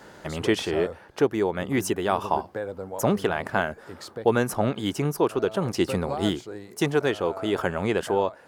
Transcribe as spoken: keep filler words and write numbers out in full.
面支持，这比我们预计的要好。总体来看，我们从已经做出的政绩去努力，竞争对手可以很容易地说，